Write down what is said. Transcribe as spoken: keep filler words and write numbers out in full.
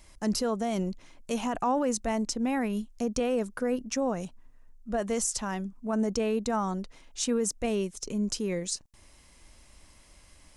Until then, it had always been to Mary a day of great joy. But this time, when the day dawned, she was bathed in tears.